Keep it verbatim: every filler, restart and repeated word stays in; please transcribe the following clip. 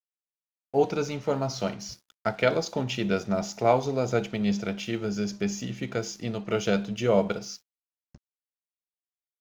Outras informações: aquelas contidas nas cláusulas administrativas específicas e no projeto de obras.